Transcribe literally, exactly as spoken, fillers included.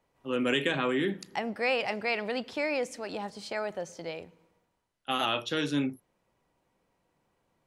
Hello, Marika. How are you? I'm great. I'm great. I'm really curious what you have to share with us today. Uh, I've chosen